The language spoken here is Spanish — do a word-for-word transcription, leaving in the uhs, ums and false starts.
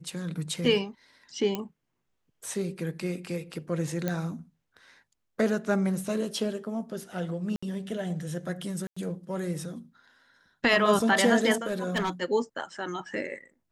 hecho, algo chévere. Sí, sí. Sí, creo que, que, que por ese lado. Pero también estaría chévere como pues algo mío y que la gente sepa quién soy yo por eso. Pero Ambas son estarías chéveres, haciendo algo que no pero te gusta, o sea, no sé.